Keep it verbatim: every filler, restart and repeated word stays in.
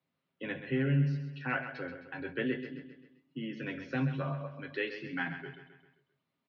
In appearance, character, and ability, he is an exemplar of Madesi manhood.